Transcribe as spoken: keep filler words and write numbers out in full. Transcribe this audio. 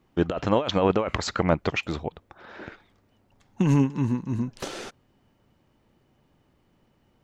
віддати належне, але давай про Сакраменто трошки згодом. Угу, угу, угу.